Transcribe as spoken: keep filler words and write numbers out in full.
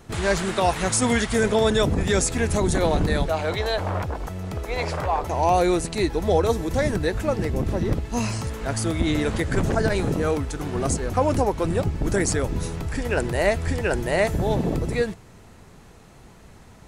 안녕하십니까. 약속을 지키는 검은역, 드디어 스키를 타고 제가 왔네요. 자, 여기는 피닉스 파크. 아, 이거 스키 너무 어려워서 못하겠는데? 큰일 났네. 이거 어떡하지? 하, 약속이 이렇게 큰 파장이 되어 올 줄은 몰랐어요. 한 번 타봤거든요? 못하겠어요. 큰일 났네. 큰일 났네. 뭐 어떻게든